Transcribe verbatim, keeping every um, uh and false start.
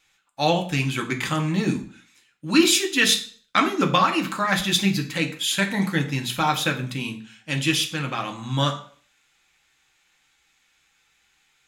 all things are become new. We should just, I mean, the body of Christ just needs to take Second Corinthians five seventeen and just spend about a month